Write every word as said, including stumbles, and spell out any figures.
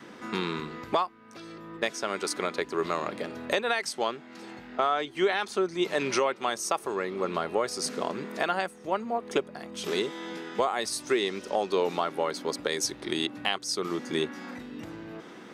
Hmm. Well, next time I'm just gonna take the Remora again. In the next one, uh, you absolutely enjoyed my suffering when my voice is gone. And I have one more clip actually, where I streamed, although my voice was basically absolutely